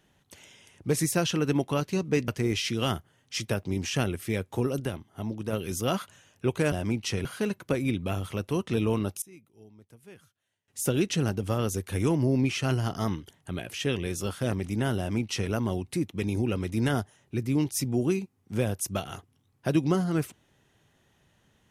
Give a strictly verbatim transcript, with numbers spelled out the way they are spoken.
בסיסה של הדמוקרטיה בית הישירה, שיטת ממשל לפיה כל אדם המוגדר אזרח לוקח להעמיד של חלק פעיל בהחלטות ללא נציג או מתווך. שריד של הדבר הזה כיום הוא משאל העם, המאפשר לאזרחי המדינה להעמיד שאלה מהותית בניהול המדינה לדיון ציבורי והצבעה. הדוגמה המפ...